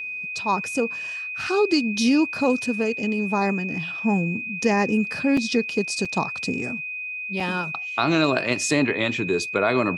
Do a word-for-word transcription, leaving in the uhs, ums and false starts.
talk. So how did you cultivate an environment at home that encouraged your kids to talk to you? Yeah. I'm going to let Sandra answer this, but I want to